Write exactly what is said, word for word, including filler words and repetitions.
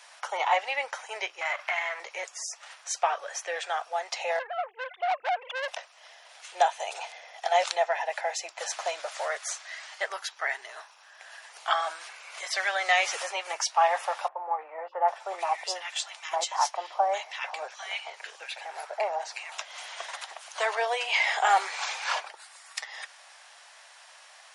clean. I haven't even cleaned it yet, and it's spotless. There's not one tear, nothing. And I've never had a car seat this clean before. It's it looks brand new. Um, it's a really nice. It doesn't even expire for a couple more years. It actually matches, it actually matches my pack and play. My pack and play. I can't do this camera, but anyway, they're really um.